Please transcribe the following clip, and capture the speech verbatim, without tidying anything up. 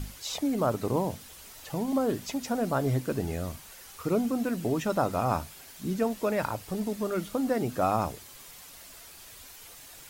침이 마르도록 정말 칭찬을 많이 했거든요. 그런 분들 모셔다가 이 정권의 아픈 부분을 손대니까